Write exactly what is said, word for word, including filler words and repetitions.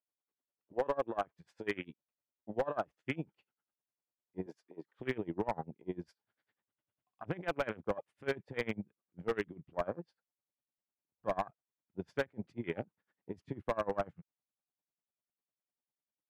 what I'd like to see, what I think is, is clearly wrong is, I think Adelaide have got thirteen very good players, but the second tier is too far away from